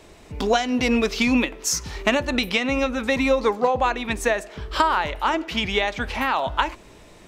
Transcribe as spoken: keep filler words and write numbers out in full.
blend in with humans. And at the beginning of the video, the robot even says, "Hi, I'm Pediatric Hal. I